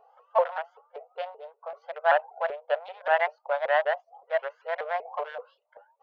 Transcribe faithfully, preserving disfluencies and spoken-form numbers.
formas y pretenden conservar cuarenta mil varas cuadradas de reserva ecológica.